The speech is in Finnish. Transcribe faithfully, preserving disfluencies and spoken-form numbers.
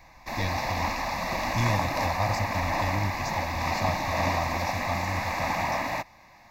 Mielestäni tiedettä ja varsinkin niiden julkistaminen saattaa olla myös jotain muuta tarkoitusta.